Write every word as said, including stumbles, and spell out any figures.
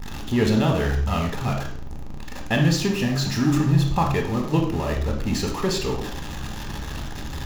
Here's another, uncut. And Mister Jenks drew from his pocket what looked like a piece of crystal.